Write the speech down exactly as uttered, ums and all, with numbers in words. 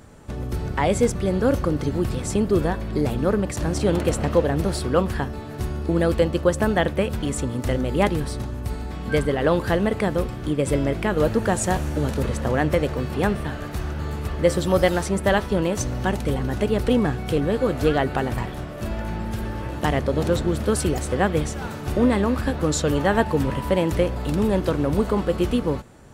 A ese esplendor contribuye, sin duda, la enorme expansión que está cobrando su lonja, un auténtico estandarte y sin intermediarios. Desde la lonja al mercado y desde el mercado a tu casa o a tu restaurante de confianza. De sus modernas instalaciones parte la materia prima que luego llega al paladar. Para todos los gustos y las edades, una lonja consolidada como referente en un entorno muy competitivo